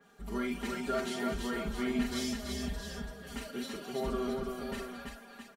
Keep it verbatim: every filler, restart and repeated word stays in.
Great production, great beats. Mister Porter.